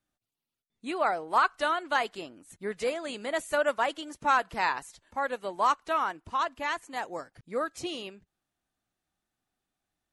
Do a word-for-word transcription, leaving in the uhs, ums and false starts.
You are Locked On Vikings, your daily Minnesota Vikings podcast, part of the Locked On Podcast Network, your team